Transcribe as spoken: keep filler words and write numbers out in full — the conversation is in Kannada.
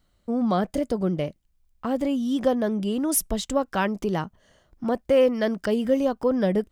ನಾನು ಮಾತ್ರೆ ತಗೊಂಡೆ, ಆದ್ರೆ ಈಗ ನಂಗೇನೂ ಸ್ಪಷ್ಟವಾಗ್ ಕಾಣ್ತಿಲ್ಲ ಮತ್ತೆ ನನ್ ಕೈಗಳ್ ಯಾಕೋ ನಡುಗ್ತಿವೆ.